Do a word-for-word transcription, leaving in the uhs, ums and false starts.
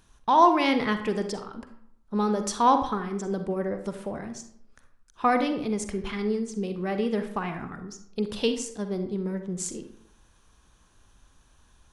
All ran after the dog, among the tall pines on the border of the forest. Harding and his companions made ready their firearms in case of an emergency.